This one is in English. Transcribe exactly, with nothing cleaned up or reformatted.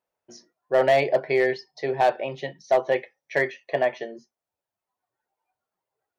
Ronay appears to have ancient Celtic church connections.